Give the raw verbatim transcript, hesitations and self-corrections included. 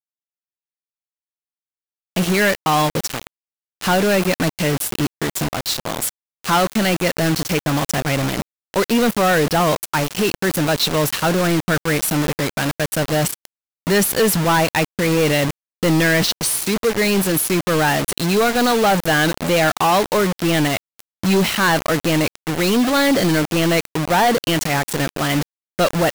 I hear it all the time. How do I get my kids to eat fruits and vegetables? How can I get them to take a multivitamin? Or even for our adults, I hate fruits and vegetables. How do I incorporate some of the great benefits of this? This is why I created the Nourish Super Greens and Super Reds. You are going to love them. They are all organic. You have organic green blend and an organic red antioxidant blend. But what